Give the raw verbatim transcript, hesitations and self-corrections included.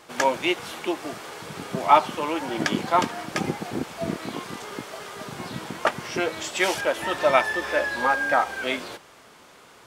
Від вступу у absolutní mícha, z čilka sutela sute matka